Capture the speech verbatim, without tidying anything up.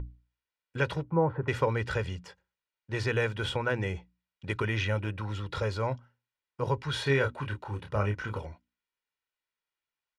L'attroupement s'était formé très vite. Des élèves de son année, des collégiens de douze ou treize ans, repoussés à coups de coude par les plus grands.